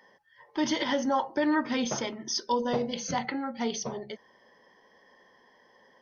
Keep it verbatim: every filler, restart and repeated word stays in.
but it has not been replaced since, although this second replacement is